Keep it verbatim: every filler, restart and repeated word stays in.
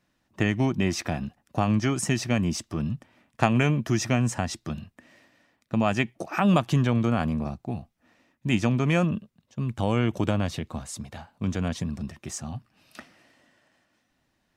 대구 네 시간, 광주 세 시간 이십 분, 강릉 두 시간 사십 분. 그러니까 뭐 아직 꽉 막힌 정도는 아닌 것 같고, 근데 이 정도면 좀 덜 고단하실 것 같습니다. 운전하시는 분들께서.